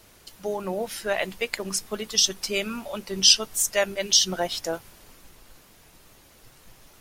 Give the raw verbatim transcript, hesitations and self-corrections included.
Bono für entwicklungspolitische Themen und den Schutz der Menschenrechte.